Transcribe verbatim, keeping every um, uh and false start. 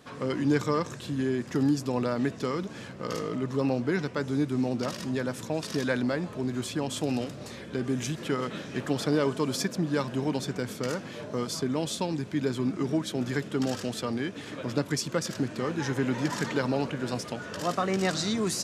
Une erreur qui est commise dans la méthode. Euh, le gouvernement belge n'a pas donné de mandat ni à la France ni à l'Allemagne pour négocier en son nom. La Belgique euh, est concernée à hauteur de sept milliards d'euros dans cette affaire. Euh, C'est l'ensemble des pays de la zone euro qui sont directement concernés. Donc, je n'apprécie pas cette méthode et je vais le dire très clairement dans quelques instants. On va parler énergie aussi.